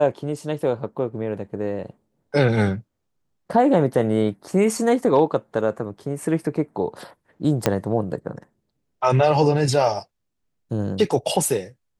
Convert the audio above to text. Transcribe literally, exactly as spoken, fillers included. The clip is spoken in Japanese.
気にしない人がかっこよく見えるだけで、うんうん。海外みたいに気にしない人が多かったら多分気にする人結構いいんじゃないと思うんだけどね。あ、なるほどね。じゃあ、結うん。構個性。